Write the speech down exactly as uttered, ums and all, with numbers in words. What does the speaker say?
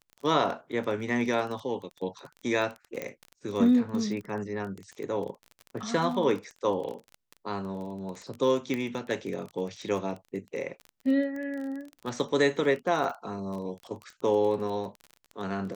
は、やっぱ南側の方がこう活気があって、すごい楽うんうん。しい感じなんですけど、ま、北の方ああ。行くと、あの、もうサトウキビ畑がこう広がっててへえ。ま、そこで採れた、あの、黒糖の、ま、なんだ